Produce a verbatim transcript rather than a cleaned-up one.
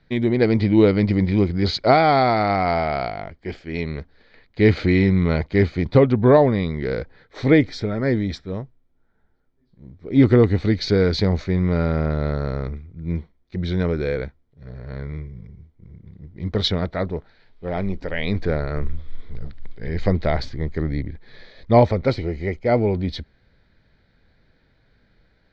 duemilaventidue duemilaventidue che dirsi, ah, che film, che film, che film, Todd Browning, Freaks, l'hai mai visto? Io credo che Freaks sia un film uh, che bisogna vedere, uh, impressionato negli anni trenta, è fantastico, incredibile. No, fantastico, che cavolo dice?